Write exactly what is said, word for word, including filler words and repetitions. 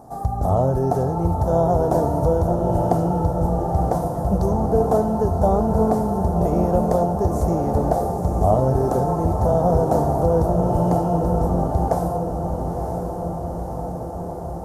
ஆறுதலின் காலம் வரும், தூதர் வந்து தாங்கும் நேரம் வந்து சேரும். ஆறுதலின் காலம் வரும்.